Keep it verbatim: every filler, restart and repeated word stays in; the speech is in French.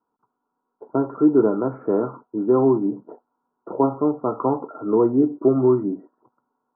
cinq rue de la Machère, zéro huit, trois cent cinquante à Noyer-Pont-Maugis